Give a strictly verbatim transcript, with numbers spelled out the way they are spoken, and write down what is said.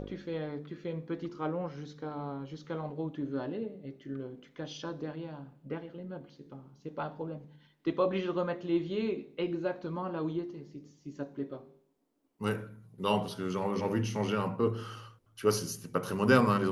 Tu fais, tu fais une petite rallonge jusqu'à jusqu'à l'endroit où tu veux aller et tu, le, tu caches ça derrière, derrière les meubles, c'est pas, c'est pas un problème. T'es pas obligé de remettre l'évier exactement là où il était, si, si ça te plaît pas. Ouais, non, parce que j'ai j'ai envie de changer un peu. Tu vois, c'est- c'était pas très moderne, hein, les